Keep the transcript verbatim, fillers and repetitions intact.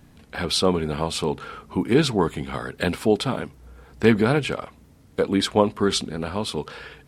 have somebody in the household who is working hard and full-time. They've got a job, at least one person in the household.